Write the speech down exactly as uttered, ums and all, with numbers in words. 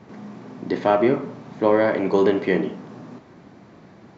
De Fabio Flora and Golden Peony